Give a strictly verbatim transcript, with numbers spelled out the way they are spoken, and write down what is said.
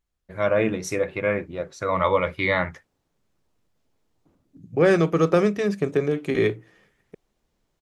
Dejar ahí, la hiciera girar y ya que se haga una bola gigante. Bueno, pero también tienes que entender que